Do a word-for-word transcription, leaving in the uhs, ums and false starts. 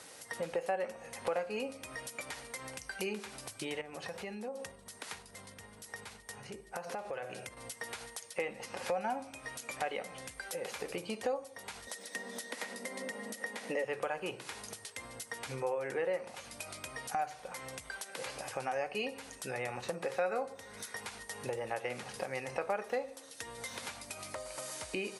empezar por aquí y iremos haciendo así hasta por aquí. En esta zona haríamos este piquito, desde por aquí volveremos hasta esta zona de aquí donde habíamos empezado, rellenaremos también esta parte y